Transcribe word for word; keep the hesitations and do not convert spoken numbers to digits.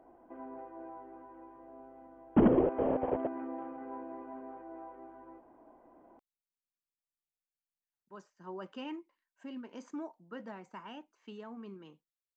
بص، هو كان فيلم اسمه بضع ساعات في يوم ما.